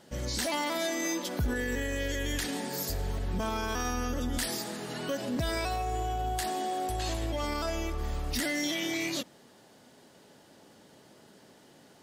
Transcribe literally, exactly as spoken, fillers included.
Like Christmas, but now I dream.